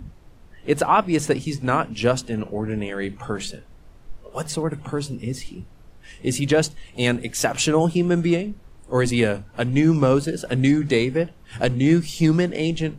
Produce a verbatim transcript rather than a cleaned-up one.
It's obvious that he's not just an ordinary person. What sort of person is he? Is he just an exceptional human being? Or is he a, a new Moses, a new David, a new human agent